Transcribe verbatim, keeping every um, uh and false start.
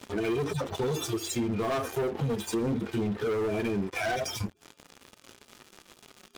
When I looked up close, this team got four points in between Carolina and the Pats.